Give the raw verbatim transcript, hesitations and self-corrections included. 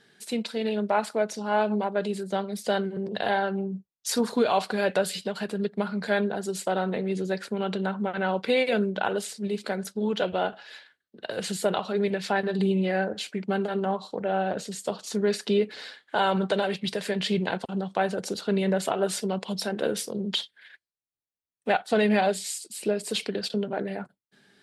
Teamtraining und Basketball zu haben, aber die Saison ist dann ähm, zu früh aufgehört, dass ich noch hätte mitmachen können. Also es war dann irgendwie so sechs Monate nach meiner O P und alles lief ganz gut, aber es ist dann auch irgendwie eine feine Linie. Spielt man dann noch oder ist es doch zu risky? Ähm, und dann habe ich mich dafür entschieden, einfach noch weiter zu trainieren, dass alles hundert Prozent ist. Und ja, von dem her ist das letzte Spiel ist schon eine Weile her.